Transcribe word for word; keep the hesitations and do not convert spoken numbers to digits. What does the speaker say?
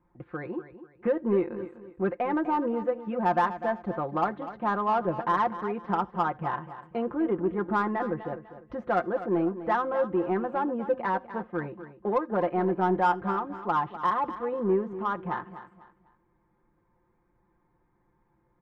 Free? Good news. With Amazon Music, you have access to the largest catalog of ad-free top podcasts, included with your Prime membership. To start listening, download the Amazon Music app for free, or go to amazon.com slash ad-free news podcast.